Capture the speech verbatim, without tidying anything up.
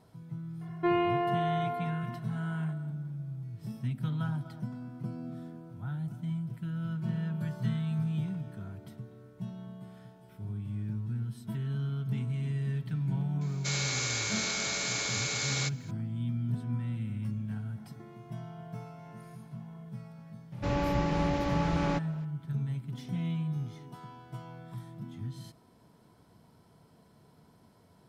Take your time, think a lot. Why think of everything you got? For you will still be here tomorrow. Your dreams may not. Time to make a change. Just